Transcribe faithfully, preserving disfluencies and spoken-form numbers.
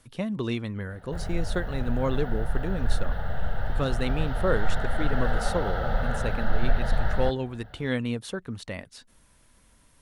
If you can believe in miracles, he is certainly the more liberal for doing so, because they mean first the freedom of the soul, and secondly its control over the tyranny of circumstance.